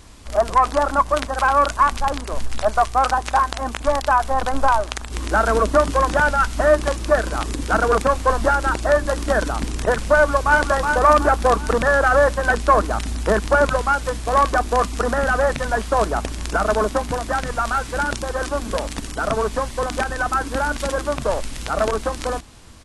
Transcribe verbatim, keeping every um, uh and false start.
El gobierno conservador ha caído. El doctor Gaitán empieza a ser vengado. La revolución colombiana es de izquierda. La revolución colombiana es de izquierda. El pueblo manda en Colombia por primera vez en la historia. El pueblo manda en Colombia por primera vez en la historia. La revolución colombiana es la más grande del mundo. La revolución colombiana es la más grande del mundo. La revolución colombiana...